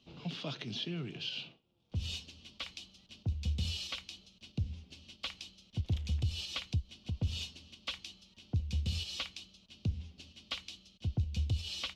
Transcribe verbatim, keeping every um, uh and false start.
I'm fucking serious.